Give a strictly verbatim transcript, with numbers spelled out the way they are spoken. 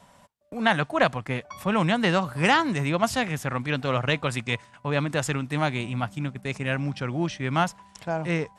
una locura porque fue la unión de dos grandes. Digo, más allá de que se rompieron todos los récords y que obviamente va a ser un tema que imagino que te debe generar mucho orgullo y demás. Claro. Eh,